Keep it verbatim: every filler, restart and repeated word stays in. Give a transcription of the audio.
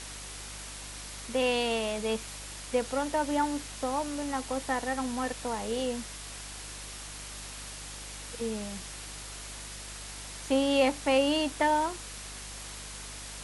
de, de, de pronto había un zombie, una cosa rara, un muerto ahí. Sí, sí, es feíto.